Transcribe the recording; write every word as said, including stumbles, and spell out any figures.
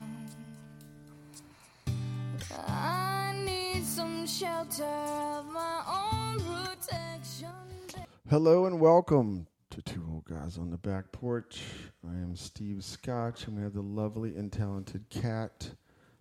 I need some shelter of my own protection. Hello and welcome to Two Old Guys on the Back Porch. I am Steve Scotch, and we have the lovely and talented Kat